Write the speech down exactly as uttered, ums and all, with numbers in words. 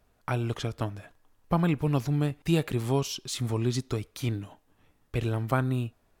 αλληλοεξαρτώνται. Πάμε λοιπόν να δούμε τι ακριβώς συμβολίζει το εκείνο. Περιλαμβάνει